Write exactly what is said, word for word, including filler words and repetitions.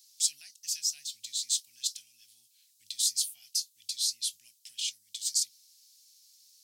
So light exercise reduces cholesterol level, reduces fat, reduces blood pressure, reduces